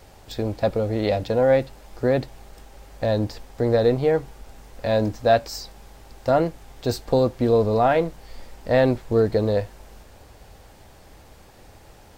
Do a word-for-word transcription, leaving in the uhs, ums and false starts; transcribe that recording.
So type it over here, yeah, generate grid, and bring that in here, and that's done. Just pull it below the line, and we're gonna